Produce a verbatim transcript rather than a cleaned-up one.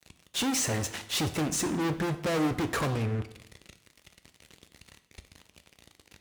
She says she thinks it would be very becoming.